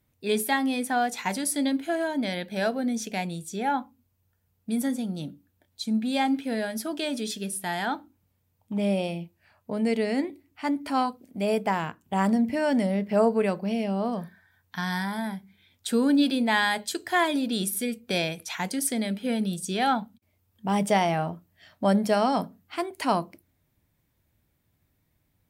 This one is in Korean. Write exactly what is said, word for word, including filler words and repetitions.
일상에서 자주 쓰는 표현을 배워보는 시간이지요. 민 선생님, 준비한 표현 소개해 주시겠어요? 네, 오늘은 한턱 내다 라는 표현을 배워보려고 해요. 아, 좋은 일이나 축하할 일이 있을 때 자주 쓰는 표현이지요? 맞아요. 먼저 한턱.